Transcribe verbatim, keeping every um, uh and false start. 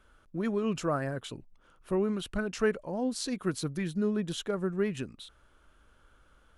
We will try, Axel, for we must penetrate all secrets of these newly discovered regions.